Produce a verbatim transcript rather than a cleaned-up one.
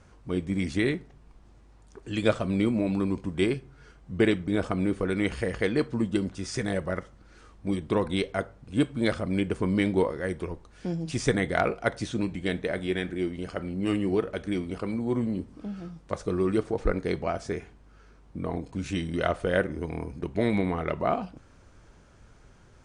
mooy diriger li nga xam ni moom la ñu tuddee béréb bi nga xam ni fa la ñuy xeexee lépp lu jëm ci Sénébar muy drogue yi ak yëpp yi nga xam ni dafa méngoo ak ay drogue ci Sénégal ak ci sunu diggante ak yeneen réew yi nga xam ni ñoo ñu wër ak réew yi nga xam ni waruñu parce que loolu yëpp foofu lañ koy basé donc j'ai eu à faire de bons moments là-bas.